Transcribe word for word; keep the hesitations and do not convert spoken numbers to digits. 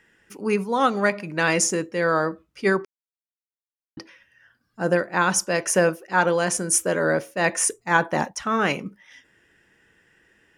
We've long recognized that there are peer and other aspects of adolescence that are effects at that time.